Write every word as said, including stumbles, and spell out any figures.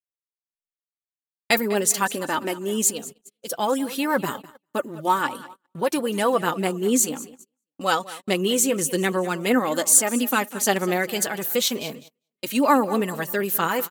Everyone is talking about magnesium. It's all you hear about. But why? What do we know about magnesium? Well, magnesium is the number one mineral that seventy-five percent of Americans are deficient in. If you are a woman over thirty-five,